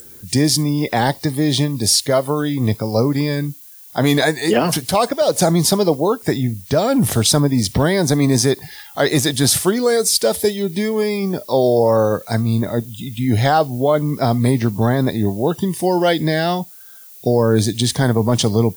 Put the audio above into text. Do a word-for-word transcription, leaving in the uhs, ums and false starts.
Disney, Activision, Discovery, Nickelodeon. I mean, yeah. it, talk about, I mean, some of the work that you've done for some of these brands. I mean, is it, is it just freelance stuff that you're doing? Or, I mean, are, do you have one uh, major brand that you're working for right now? Or is it just kind of a bunch of little